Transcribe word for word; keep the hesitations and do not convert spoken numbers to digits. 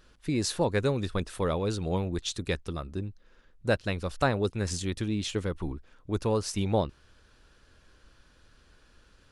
Phileas Fogg had only twenty-four hours more in which to get to London. That length of time was necessary to reach Liverpool, with all steam on.